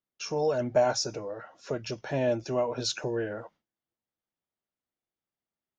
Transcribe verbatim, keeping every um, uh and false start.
cultural ambassador for Japan throughout his career.